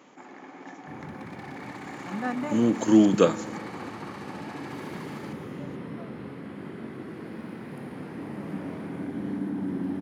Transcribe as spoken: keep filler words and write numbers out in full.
Ну, круто.